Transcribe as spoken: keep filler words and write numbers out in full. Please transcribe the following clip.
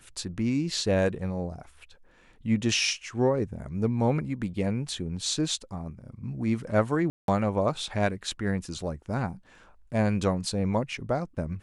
to be said and left. You destroy them the moment you begin to insist on them. We've, every one of us, had experiences like that, and don't say much about them.